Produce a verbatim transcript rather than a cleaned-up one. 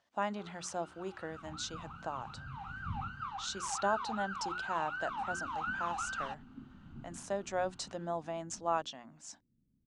finding herself weaker than she had thought. She stopped an empty cab that presently passed her, and so drove to the Milvains' lodgings.